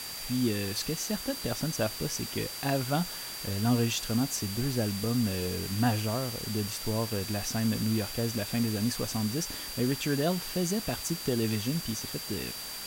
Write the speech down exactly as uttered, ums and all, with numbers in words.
Puis euh, ce que certaines personnes ne savent pas, c'est qu'avant euh, l'enregistrement de ces deux albums euh, majeurs de l'histoire euh, de la scène new-yorkaise de la fin des années soixante-dix, ben Richard Hell faisait partie de Television, puis il s'est fait euh,